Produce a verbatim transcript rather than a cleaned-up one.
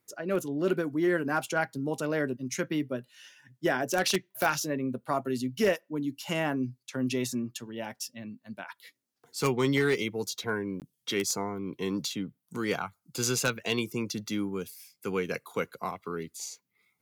I know it's a little bit weird and abstract and multi-layered and trippy, but yeah, it's actually fascinating the properties you get when you can turn JSON to React and, and back. So when you're able to turn JSON into React, does this have anything to do with the way that Quick operates?